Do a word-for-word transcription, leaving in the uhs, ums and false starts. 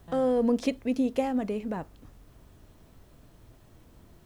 เออมึงคิดวิธีแก้มาดิแบบ